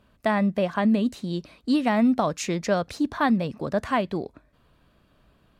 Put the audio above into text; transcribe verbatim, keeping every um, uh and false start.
但北韩媒体依然保持着批判美国的态度。